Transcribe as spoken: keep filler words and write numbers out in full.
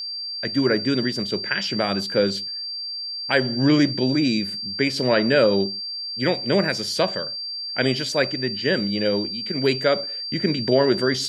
I do what I do. And the reason I'm so passionate about it is because I really believe, based on what I know, you don't, no one has to suffer. I mean, just like in the gym, you know, you can wake up, you can be born with very